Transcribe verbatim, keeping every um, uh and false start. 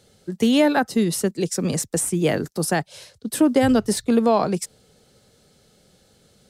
del att huset liksom är speciellt och så här, då trodde jag ändå att det skulle vara liksom